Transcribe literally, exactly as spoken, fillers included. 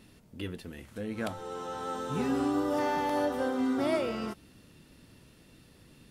Give it to me. There you go. You have amazing.